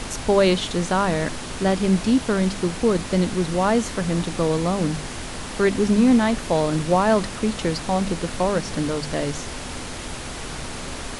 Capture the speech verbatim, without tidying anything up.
His boyish desire led him deeper into the wood than it was wise for him to go alone, for it was near nightfall and wild creatures haunted the forest in those days.